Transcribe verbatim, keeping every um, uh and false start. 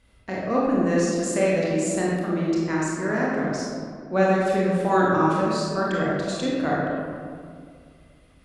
I opened this to say that he sent for me to ask your address, whether through the Foreign Office or direct to Stuttgart.